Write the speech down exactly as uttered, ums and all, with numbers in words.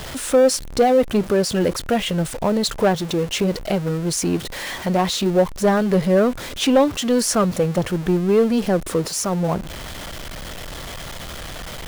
the first directly personal expression of honest gratitude she had ever received, and as she walked down the hill, she longed to do something that would be really helpful to someone.